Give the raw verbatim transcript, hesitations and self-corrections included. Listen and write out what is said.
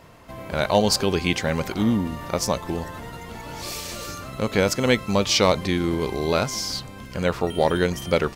And I almost killed a Heatran with... Ooh, that's not cool. Okay, that's going to make Mudshot do less, and therefore Water Gun's the better